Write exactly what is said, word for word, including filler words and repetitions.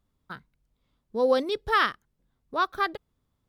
Wɔwɔ nnipa a wɔaka